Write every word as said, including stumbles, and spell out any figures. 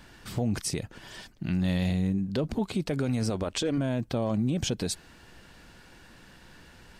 funkcję. Dopóki tego nie zobaczymy, to nie przetestujemy.